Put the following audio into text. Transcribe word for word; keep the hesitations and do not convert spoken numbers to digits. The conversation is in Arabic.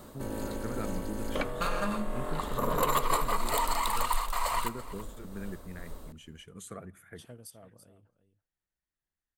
بتعتمد على مجهودك الشخصي. ممكن تستخدمها زي ما انت شايف موجودة تقدر توظف بين الاتنين عادي، مش مش هيأثر عليك في مش حاجة. حاجة صعبة، أيوة.